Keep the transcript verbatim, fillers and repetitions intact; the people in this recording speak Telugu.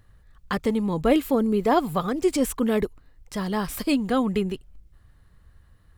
అతని మొబైల్ ఫోన్ మీద వాంతి చేసుకున్నాడు. చాలా అసహ్యంగా ఉండింది.